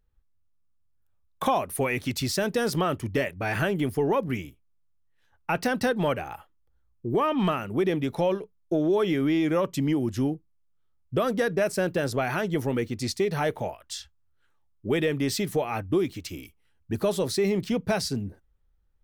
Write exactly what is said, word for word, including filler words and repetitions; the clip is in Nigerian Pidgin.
Court for Ekiti sentenced man to death by hanging for robbery. Attempted murder. One man with them they call Owoyewe Rotimi Ojo don't get death sentence by hanging from Ekiti State High Court. With them they sit for Ado Ekiti because of say him kill person